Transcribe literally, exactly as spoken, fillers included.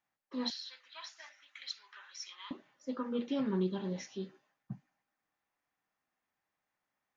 Tras retirarse del ciclismo profesional, se convirtió en monitor de esquí.